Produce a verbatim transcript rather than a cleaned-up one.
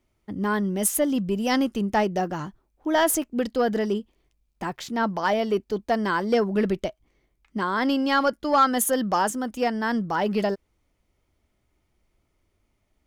ನಾನ್ ಮೆಸ್ಸಲ್ಲಿ ಬಿರಿಯಾನಿ ತಿಂತಾ ಇದ್ದಾಗ ಹುಳ ಸಿಕ್ಬಿಡ್ತು ಅದ್ರಲ್ಲಿ. ತಕ್ಷಣ ಬಾಯಲ್ಲಿದ್ ತುತ್ತನ್ನ ಅಲ್ಲೇ ಉಗುಳ್ಬಿಟ್ಟೆ. ನಾನಿನ್ಯಾವತ್ತೂ ಆ ಮೆಸ್ಸಲ್ಲಿ ಬಾಸ್ಮತಿ ಅನ್ನನ ಬಾಯ್ಗಿಡಲ್ಲ.